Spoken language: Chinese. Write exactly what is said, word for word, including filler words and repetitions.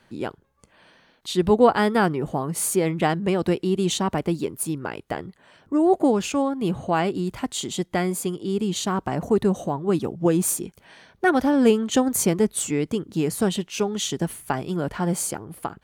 一样。只不过安娜女皇显然没有对伊丽莎白的演技买单。如果说你怀疑她只是担心伊丽莎白会对皇位有威胁，那么她临终前的决定也算是忠实的反映了她的想法。